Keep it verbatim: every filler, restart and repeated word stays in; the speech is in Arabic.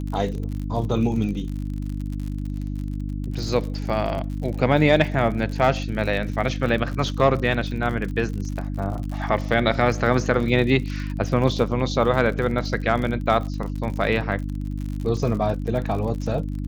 عادي هفضل مؤمن بيه. بالظبط. ف وكمان يعني احنا ما بندفعش الملايين، ما دفعناش ملايين، ما خدناش كارد يعني عشان نعمل البيزنس ده. احنا حرفيا خمسة آلاف جنيه دي ألفين ونص ألفين ونص على الواحد. اعتبر نفسك يا عم ان انت قعدت صرفتهم في اي حاجه. بص انا بعت لك على الواتساب